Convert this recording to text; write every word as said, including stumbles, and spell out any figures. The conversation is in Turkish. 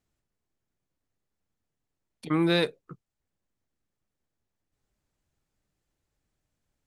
Şimdi